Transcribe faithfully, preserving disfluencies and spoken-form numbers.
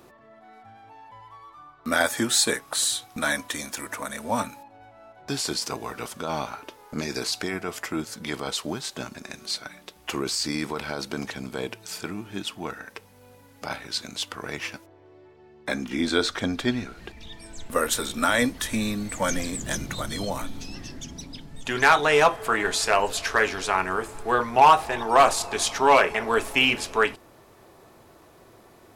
Matthew six, nineteen through twenty-one. This is the word of God. May the Spirit of truth give us wisdom and insight to receive what has been conveyed through his word by his inspiration. And Jesus continued, verses nineteen, twenty, and twenty-one. Do not lay up for yourselves treasures on earth, where moth and rust destroy, and where thieves break